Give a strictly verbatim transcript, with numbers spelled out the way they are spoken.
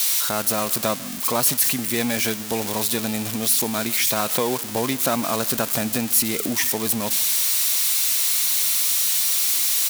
schádzal, teda klasickým vieme, že bolo rozdelené množstvo malých štátov, boli tam ale teda tendencie už povedzme od